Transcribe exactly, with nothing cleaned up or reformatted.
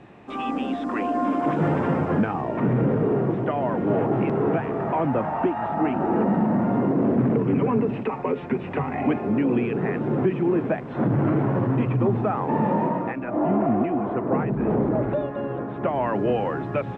T V screen. Now, Star Wars is back on the big screen. There'll be no one to stop us this time. With newly enhanced visual effects, digital sound, and a few new surprises. Star Wars, the